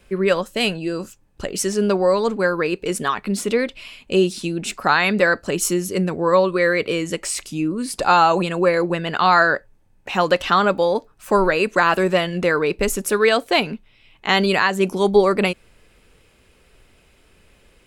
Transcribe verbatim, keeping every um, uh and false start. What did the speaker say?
a real thing. You have places in the world where rape is not considered a huge crime. There are places in the world where it is excused, uh, you know, where women are held accountable for rape rather than their rapists. It's a real thing. And, you know, as a global organization,